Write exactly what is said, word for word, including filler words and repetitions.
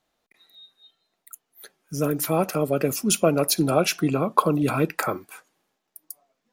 Sein Vater war der Fußball-Nationalspieler Conny Heidkamp.